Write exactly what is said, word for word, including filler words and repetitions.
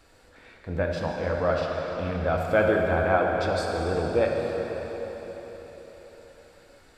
conventional airbrush, and uh, feathered that out just a little bit.